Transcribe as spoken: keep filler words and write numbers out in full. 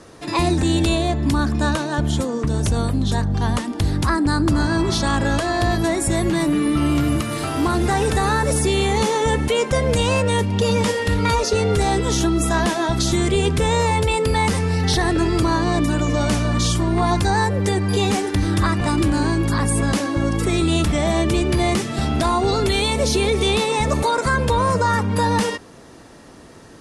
Әлдилеп мақтап жұлдызын жаққан анамның жарық ізімін. Маңдайдан сүйіп бетімнен өпкен әжемнің жұмсақ жүрегі менмін. Жаныма нұрлы шуағын төккен атамның асыл тілегі менмін. Дауыл мен желден қорған